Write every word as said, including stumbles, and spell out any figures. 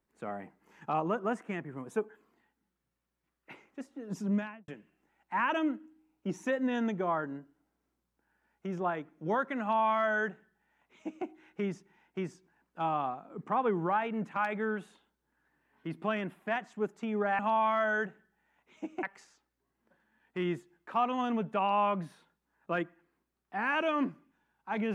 Sorry. Uh, let, let's camp here for a moment. So just, just imagine. Adam, he's sitting in the garden. He's like working hard. he's he's uh, probably riding tigers. He's playing fetch with T-Rat hard. He's cuddling with dogs. Like, Adam, I can